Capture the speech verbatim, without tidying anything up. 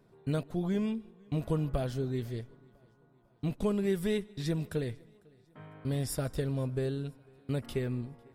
Nan courim, m'kon pas je rêver. M'kon rêver, j'aime clair. Mais ça tellement belle, nan kem